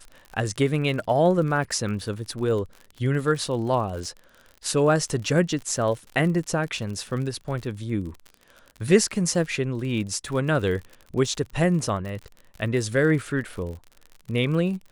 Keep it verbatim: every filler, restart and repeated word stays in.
as giving in all the maxims of its will universal laws, so as to judge itself and its actions from this point of view. This conception leads to another which depends on it and is very fruitful, namely,